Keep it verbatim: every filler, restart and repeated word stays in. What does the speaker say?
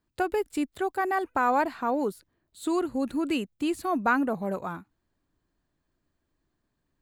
ᱛᱚᱵᱮ ᱪᱤᱛᱨᱚᱠᱟᱱᱟᱞ power house ᱥᱩᱨ ᱦᱩᱫᱽᱦᱩᱫᱤ ᱛᱤᱥᱦᱚᱸ ᱵᱟᱝ ᱨᱚᱦᱚᱲᱚᱜᱼᱟ ᱾